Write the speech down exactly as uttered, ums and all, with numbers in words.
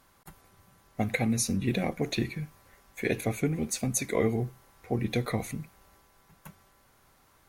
Man kann es in jeder Apotheke für etwa fünfundzwanzig Euro pro Liter kaufen.